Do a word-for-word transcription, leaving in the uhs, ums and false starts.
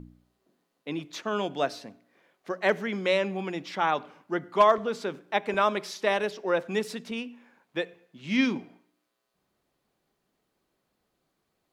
an eternal blessing for every man, woman, and child, regardless of economic status or ethnicity, that you